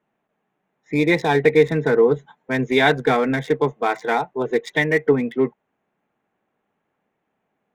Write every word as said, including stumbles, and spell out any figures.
Serious altercations arose when Ziyad's governorship of Basra was extended to include